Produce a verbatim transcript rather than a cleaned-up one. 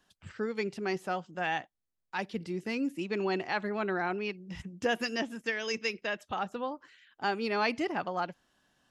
proving to myself that I could do things even when everyone around me doesn't necessarily think that's possible. Um, you know, I did have a lot of